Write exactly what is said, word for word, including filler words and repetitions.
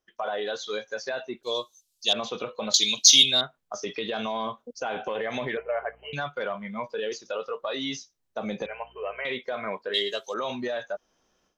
para ir al sudeste asiático. Ya nosotros conocimos China, así que ya no, o sea, podríamos ir otra vez a China, pero a mí me gustaría visitar otro país. También tenemos Sudamérica, me gustaría ir a Colombia, estar